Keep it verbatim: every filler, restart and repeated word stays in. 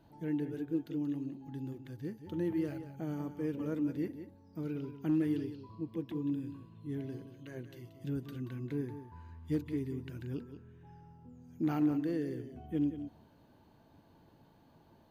இரண்டு பேருக்கும் திருமணம் முடிந்து விட்டது. துணைவியார் பெயர் வளர்மதி. அவர்கள் அண்மையில் முப்பத்தி ஒன்று ஏழு ரெண்டாயிரத்தி இருபத்தி ரெண்டு அன்று இயற்கை எழுதிவிட்டார்கள். நான் வந்து என்